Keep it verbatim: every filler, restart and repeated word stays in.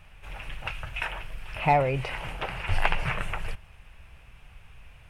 Carried.